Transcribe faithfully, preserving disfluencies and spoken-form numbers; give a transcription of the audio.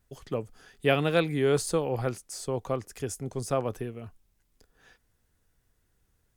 abortlov, gjerne religiøse og helst såkalt kristenkonservative.